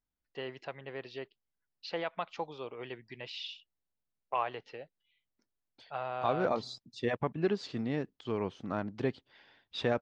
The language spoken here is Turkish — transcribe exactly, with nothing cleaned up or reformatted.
D vitamini verecek şey yapmak çok zor. Öyle bir güneş aleti. Abi Ee, as şey yapabiliriz ki niye zor olsun? Yani direkt şey